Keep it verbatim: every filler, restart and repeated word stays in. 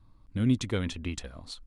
No need to go into details.